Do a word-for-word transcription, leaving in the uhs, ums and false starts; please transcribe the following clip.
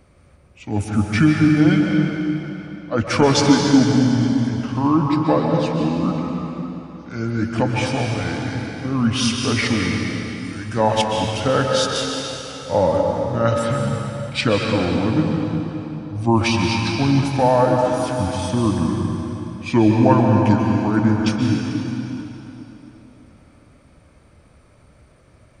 So if you're tuning in, I trust that you'll be encouraged by this word, and it comes from a very special gospel text, uh, Matthew chapter eleven, verses twenty-five through thirty. So why don't we get right into it?